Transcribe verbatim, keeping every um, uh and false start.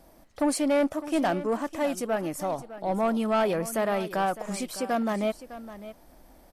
통신은 터키 남부 하타이 지방에서 어머니와 열 살 아이가 구십 시간 만에